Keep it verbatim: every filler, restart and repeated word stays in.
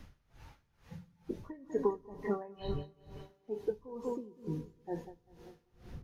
The principal decoration is the Four Seasons.